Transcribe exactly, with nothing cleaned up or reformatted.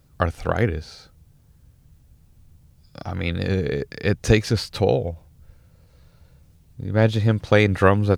arthritis. I mean, it, it takes its toll. Imagine him playing drums at